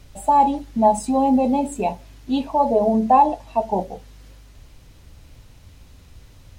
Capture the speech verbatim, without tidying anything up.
Vasari nació en Venecia, hijo de un tal Jacopo.